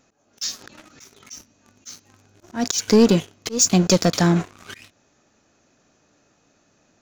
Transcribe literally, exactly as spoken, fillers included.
а четыре песня где то там